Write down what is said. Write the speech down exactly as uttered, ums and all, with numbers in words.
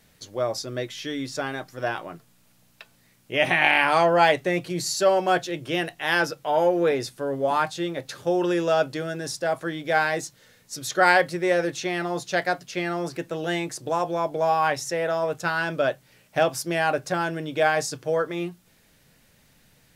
as well, so make sure you sign up for that one. Yeah, all right. Thank you so much again, as always, for watching. I totally love doing this stuff for you guys. Subscribe to the other channels. Check out the channels. Get the links. Blah, blah, blah. I say it all the time, but helps me out a ton when you guys support me.